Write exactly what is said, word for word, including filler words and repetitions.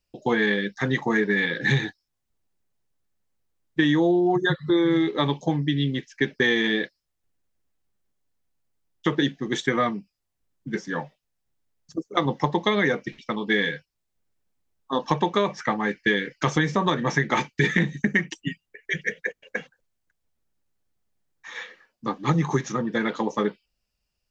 声、谷声でで、ようやくあのコンビニ見つけて、ちょっと一服してたんですよ。そしたらあのパトカーがやってきたので、あのパトカー捕まえて、ガソリンスタンドありませんかって聞いてな、何こいつだみたいな顔され